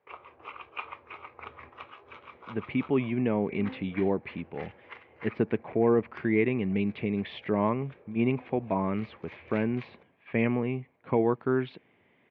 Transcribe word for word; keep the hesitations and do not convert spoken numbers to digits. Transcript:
the people you know into your people. It's at the core of creating and maintaining strong, meaningful bonds with friends, family, coworkers,